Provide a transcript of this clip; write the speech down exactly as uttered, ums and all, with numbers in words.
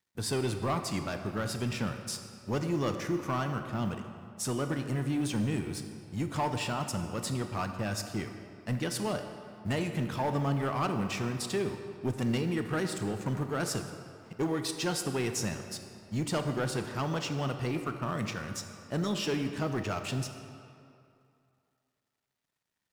Episode is brought to you by Progressive Insurance. Whether you love true crime or comedy, celebrity interviews or news, you call the shots on what's in your podcast queue. And guess what? Now you can call them on your auto insurance too, with the Name Your Price tool from Progressive. It works just the way it sounds. You tell Progressive how much you want to pay for car insurance, and they'll show you coverage options